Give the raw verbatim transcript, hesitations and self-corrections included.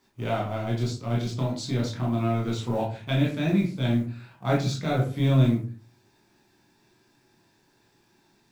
Yeah, I just I just don't see us coming out of this for all. And if anything, I just got a feeling